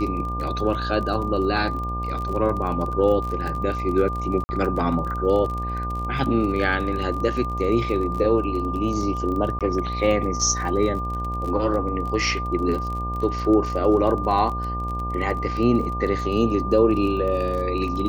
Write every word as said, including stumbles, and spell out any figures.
يعتبر خد افضل لاعب يعتبر اربع مرات، الهداف دلوقتي ممكن اربع مرات، واحد يعني الهداف التاريخي للدوري الانجليزي في المركز الخامس حاليا، وجرب انه يخش في التوب فور في اول اربعه الهدافين التاريخيين للدوري الانجليزي.